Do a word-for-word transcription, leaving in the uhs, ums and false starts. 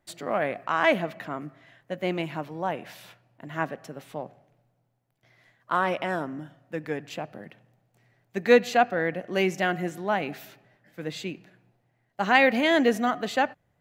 destroy. I have come that they may have life and have it to the full. I am the good shepherd. The good shepherd lays down his life for the sheep. The hired hand is not the shepherd,